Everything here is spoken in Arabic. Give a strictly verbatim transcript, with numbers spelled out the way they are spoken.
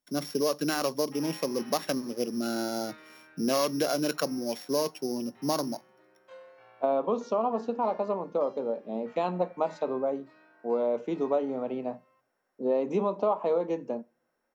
في نفس الوقت نعرف برضو نوصل للبحر من غير ما نقعد نركب مواصلات ونتمرمط. آه بص انا بصيت على كذا منطقه كده، يعني في عندك مرسى دبي وفي دبي مارينا، دي منطقه حيويه جدا.